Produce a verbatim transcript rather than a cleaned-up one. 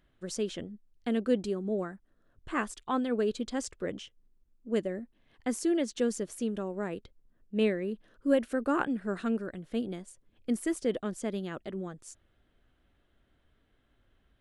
conversation, and a good deal more, passed on their way to Testbridge, whither, as soon as Joseph seemed all right, Mary, who had forgotten her hunger and faintness, insisted on setting out at once.